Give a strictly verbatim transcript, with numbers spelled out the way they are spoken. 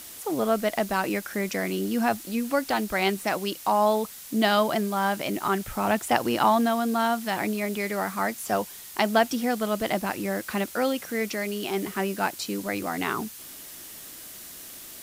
It's a little bit about your career journey. You have you've worked on brands that we all know and love, and on products that we all know and love that are near and dear to our hearts. So I'd love to hear a little bit about your kind of early career journey and how you got to where you are now.